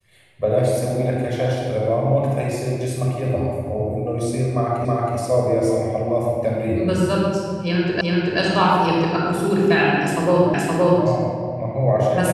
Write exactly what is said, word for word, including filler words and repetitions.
بلاش تسوي لك هشاشة عظام، وقتها يصير جسمك يضعف، او انه يصير معك معك اصابة لا سمح الله في التمرين. بالظبط، هي ما بتبقى هي ما بتبقاش ضعف، هي بتبقى كسور فعلا، اصابات اصابات. اه، ما هو عشان بس